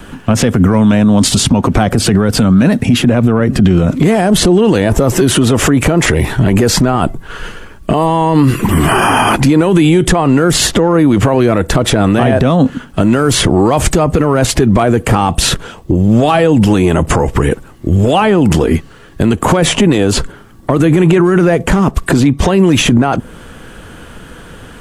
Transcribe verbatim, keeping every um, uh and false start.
I say if a grown man wants to smoke a pack of cigarettes in a minute, he should have the right to do that. Yeah, absolutely. I thought this was a free country. I guess not. Um, do you know the Utah nurse story? We probably ought to touch on that. I don't. A nurse roughed up and arrested by the cops. Wildly inappropriate. Wildly. And the question is, are they going to get rid of that cop? Because he plainly should not